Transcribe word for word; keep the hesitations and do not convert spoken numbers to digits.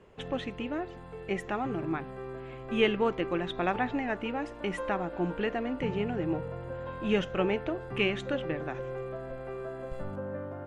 positivas estaban normal y el bote con las palabras negativas estaba completamente lleno de moho. Y os prometo que esto es verdad.